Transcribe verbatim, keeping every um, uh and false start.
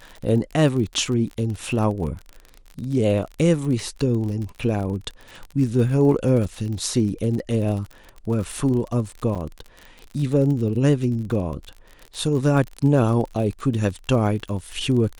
and every tree in flower, yea, every stone and cloud, with the whole earth and sea and air, were full of God, even the living God, so that now I could have died of fewer